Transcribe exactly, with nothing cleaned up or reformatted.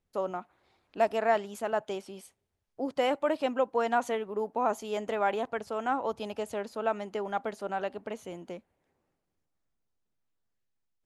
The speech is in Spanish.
persona la que realiza la tesis. ¿Ustedes, por ejemplo, pueden hacer grupos así entre varias personas o tiene que ser solamente una persona la que presente?